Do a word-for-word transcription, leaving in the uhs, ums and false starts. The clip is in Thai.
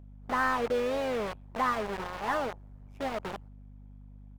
ได้ดิได้อยู่แล้วเชื่อดิ